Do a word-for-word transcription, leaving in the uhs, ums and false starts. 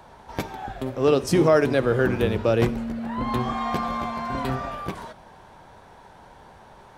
A little too hard, it never hurted anybody.